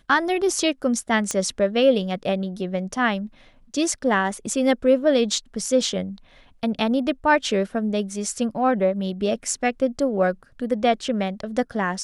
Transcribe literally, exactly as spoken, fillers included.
Under the circumstances prevailing at any given time, this class is in a privileged position, and any departure from the existing order may be expected to work to the detriment of the class